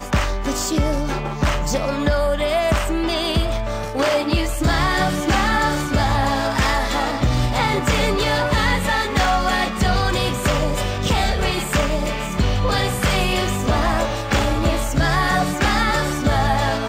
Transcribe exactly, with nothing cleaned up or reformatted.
but you don't notice me when you smile, smile, smile, uh-huh. And in your eyes I know I don't exist, can't resist when I see you smile. When you smile, smile, smile,